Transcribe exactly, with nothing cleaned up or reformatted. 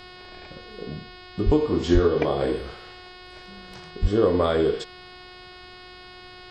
The book of Jeremiah. Jeremiah